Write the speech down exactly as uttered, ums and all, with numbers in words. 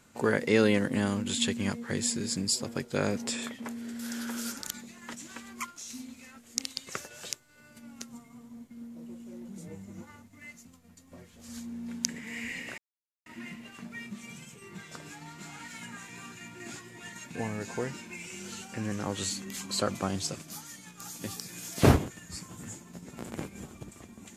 We're at Alien right now, just checking out prices and stuff like that. Want to record? And then I'll just start buying stuff. Okay.